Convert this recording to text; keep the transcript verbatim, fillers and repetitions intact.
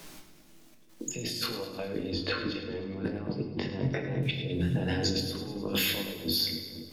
This tour is Twitter with without internet connection and has a swarm of followers.